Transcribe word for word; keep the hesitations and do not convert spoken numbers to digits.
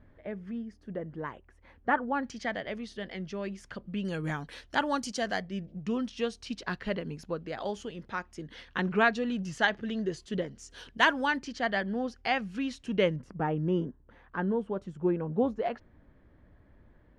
every student likes. That one teacher that every student enjoys being around. That one teacher that they don't just teach academics, but they are also impacting and gradually discipling the students. That one teacher that knows every student by name and knows what is going on, goes the extra